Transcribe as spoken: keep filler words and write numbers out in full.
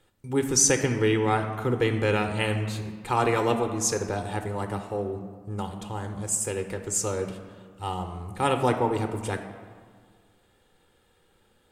with the second rewrite, could have been better. And Cardi, I love what you said about having like a whole nighttime aesthetic episode, um, kind of like what we have with Jack.